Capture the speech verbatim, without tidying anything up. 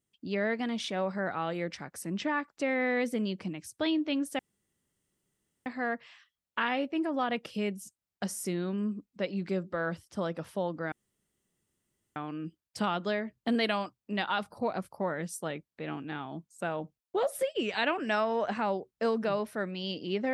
you're going to show her all your trucks and tractors, and you can explain things to her. I think a lot of kids assume that you give birth to like a full grown toddler, and they don't know. Of course, of course, like they don't know. So we'll see. I don't know how it'll go for me either.